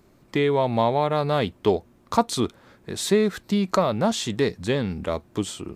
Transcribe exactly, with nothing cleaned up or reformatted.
定は回らないと、かつセーフティーカーなしで全ラップ数